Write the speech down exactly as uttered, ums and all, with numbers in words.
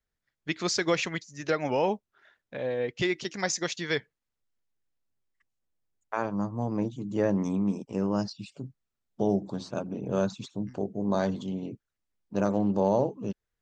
Vi que você gosta muito de Dragon Ball. É, que, que que mais você gosta de ver? Cara, normalmente de anime eu assisto pouco, sabe? Eu assisto um pouco mais de Dragon Ball.